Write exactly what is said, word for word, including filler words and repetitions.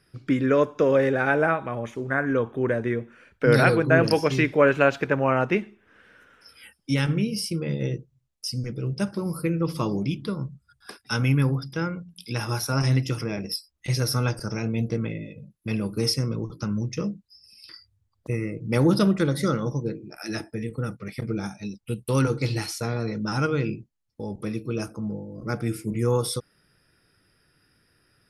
piloto, el ala, vamos, una locura, tío. Pero Una nada, cuéntame un locura, poco sí. así cuáles las que te molan a ti. Y a mí, si me, si me preguntas por un género favorito, a mí me gustan las basadas en hechos reales. Esas son las que realmente me, me enloquecen, me gustan mucho. Eh, me gusta mucho la acción, ojo que la- las películas, por ejemplo, la- el- to- todo lo que es la saga de Marvel o películas como Rápido y Furioso,